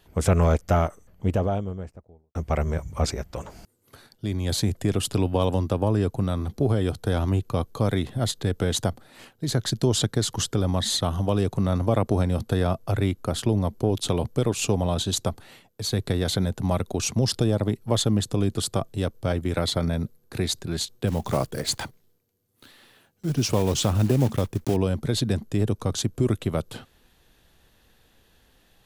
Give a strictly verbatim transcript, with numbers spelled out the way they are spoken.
Voi sanoa, että mitä vähemmän meistä kuuluu, sen paremmin asiat on. Linjasi tiedusteluvalvontavaliokunnan puheenjohtaja Mika Kari S D P:stä. Lisäksi tuossa keskustelemassa valiokunnan varapuheenjohtaja Riikka Slunga-Poutsalo perussuomalaisista sekä jäsenet Markus Mustajärvi vasemmistoliitosta ja Päivi Räsänen kristillisdemokraateista. Yhdysvalloissa demokraattipuolueen presidenttiehdokkaaksi pyrkivät